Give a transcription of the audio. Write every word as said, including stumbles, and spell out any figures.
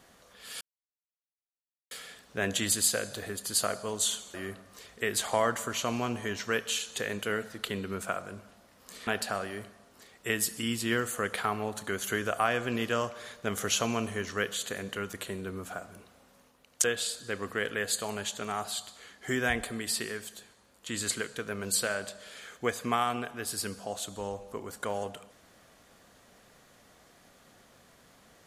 Then Jesus said to his disciples, "It is hard for someone who is rich to enter the kingdom of heaven. I tell you, it is easier for a camel to go through the eye of a needle than for someone who is rich to enter the kingdom of heaven." This they were greatly astonished and asked, "Who then can be saved?" Jesus looked at them and said, "With man this is impossible, but with God